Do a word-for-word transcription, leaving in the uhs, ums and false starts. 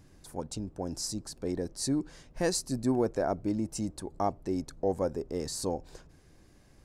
fourteen point six beta two has to do with the ability to update over the air. So